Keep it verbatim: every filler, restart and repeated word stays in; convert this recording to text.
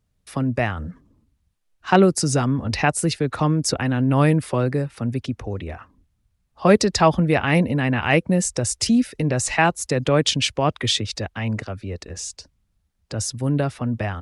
von Bern. Hallo zusammen und herzlich willkommen zu einer neuen Folge von Wikipedia. Heute tauchen wir ein in ein Ereignis, das tief in das Herz der deutschen Sportgeschichte eingraviert ist. Das Wunder von Bern.